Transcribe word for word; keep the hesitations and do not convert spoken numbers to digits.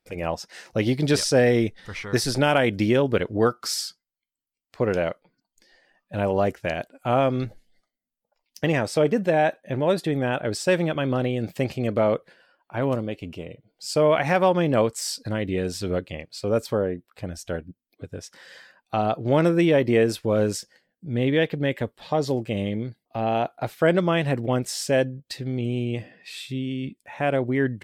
something else. Like you can just yep. say, for sure. This is not ideal, but it works. Put it out. And I like that. Um, anyhow, so I did that. And while I was doing that, I was saving up my money and thinking about, I want to make a game. So I have all my notes and ideas about games. So that's where I kind of started with this. Uh, one of the ideas was maybe I could make a puzzle game. Uh, a friend of mine had once said to me, she had a weird